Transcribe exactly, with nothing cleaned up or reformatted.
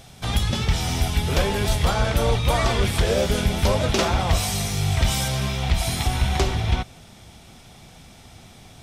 Latest final bar is seven for the crowd.